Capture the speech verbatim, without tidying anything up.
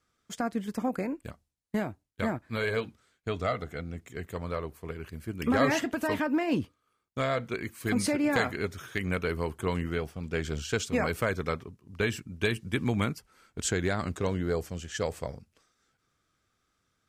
Staat u er toch ook in? Ja. Ja, ja. ja. Nee, heel, heel duidelijk. En ik, ik kan me daar ook volledig in vinden. Maar Juist de eigen partij van, gaat mee. Nou ja, de, ik vind, het C D A. Kijk, het ging net even over het kroonjuweel van D zesenzestig. Ja. Maar in feite dat op deze, deze, dit moment het C D A een kroonjuweel van zichzelf vallen.